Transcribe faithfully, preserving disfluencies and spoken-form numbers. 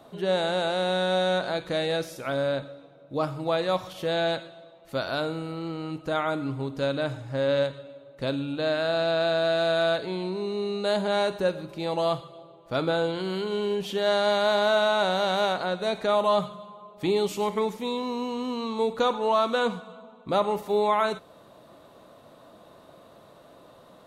جاءك يسعى وهو يخشى فأنت عنه تلهى كلا إنها تذكرة فمن شاء ذكره في صحف مكرمة مرفوعة